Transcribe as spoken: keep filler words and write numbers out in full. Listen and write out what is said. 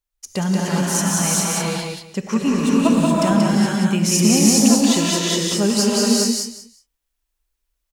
Done outside. The cooking was probably done in these small structures close.